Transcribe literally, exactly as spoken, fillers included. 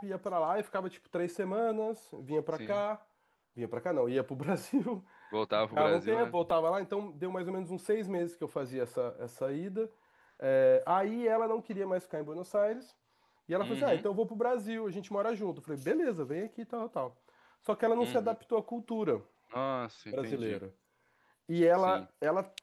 ia pra lá e ficava tipo três semanas, vinha pra Sim. cá, vinha pra cá não, ia pro Brasil, Voltava pro ficava um Brasil, tempo, né? voltava lá, então deu mais ou menos uns seis meses que eu fazia essa, essa ida. É, aí ela não queria mais ficar em Buenos Aires, e ela falou assim, ah, Uhum. então eu vou pro Brasil, a gente mora junto. Eu falei, beleza, vem aqui, tal, tal. Só que ela não se Uhum. adaptou à cultura Nossa, entendi. brasileira. E ela, Sim. ela